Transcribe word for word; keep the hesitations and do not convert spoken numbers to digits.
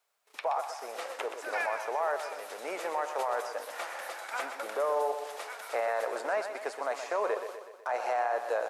boxing, Filipino martial arts, and Indonesian martial arts, and Jeet Kune Do. And it was nice because when I showed it, I had uh,